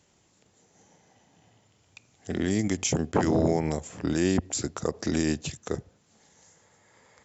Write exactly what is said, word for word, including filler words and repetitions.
лига чемпионов лейпциг атлетико